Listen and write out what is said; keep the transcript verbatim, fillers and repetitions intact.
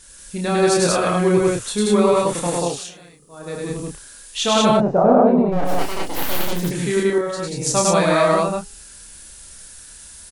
He knows that I am worth too well for false shame by that it would shine on his own inferiority in some way or other.